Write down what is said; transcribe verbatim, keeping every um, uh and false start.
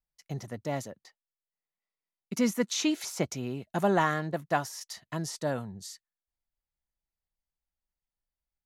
into the desert. It is the chief city of a land of dust and stones.